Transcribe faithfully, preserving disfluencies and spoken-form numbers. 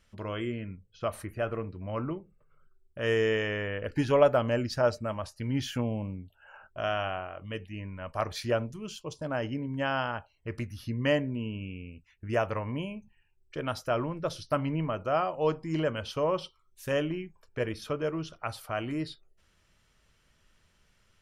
πρωί στο Αμφιθέατρο του Μόλου. Ε, ελπίζω όλα τα μέλη σας να μας τιμήσουν ε, με την παρουσία τους, ώστε να γίνει μια επιτυχημένη διαδρομή και να σταλούν τα σωστά μηνύματα ότι η Λεμεσός θέλει περισσότερους ασφαλείς